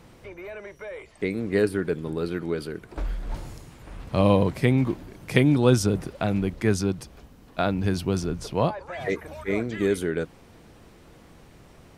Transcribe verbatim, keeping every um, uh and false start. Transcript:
The enemy base. King Gizzard and the Lizard Wizard. Oh, King King Lizard and the Gizzard and his wizards. What? King, King Gizzard.